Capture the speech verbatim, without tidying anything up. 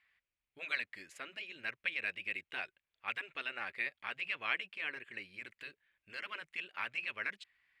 உங்களுக்கு சந்தையில் நற்பெயர் அதிகரித்தால் அதன் பலனாக அதிக வாடிக்கையாளர்களை ஈர்த்து நிறுவனத்தில் அதிக வளர்ச்சி